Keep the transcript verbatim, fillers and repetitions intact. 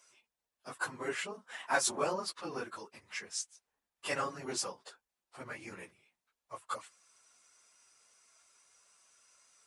of commercial as well as political interests can only result from a unity of government.